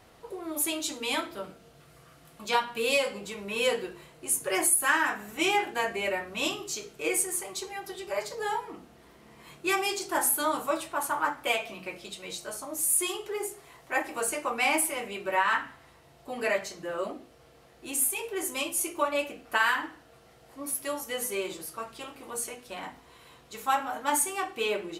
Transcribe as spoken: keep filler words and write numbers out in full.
um sentimento de apego, de medo, expressar verdadeiramente esse sentimento de gratidão. E a meditação, eu vou te passar uma técnica aqui de meditação simples para que você comece a vibrar com gratidão e simplesmente se conectar com os teus desejos, com aquilo que você quer, de forma, mas sem apego.